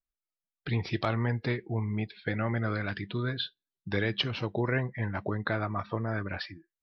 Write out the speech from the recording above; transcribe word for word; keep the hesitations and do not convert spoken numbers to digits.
Principalmente un mit fenómeno de latitudes derechos ocurren en la cuenca de Amazonas de Brasil.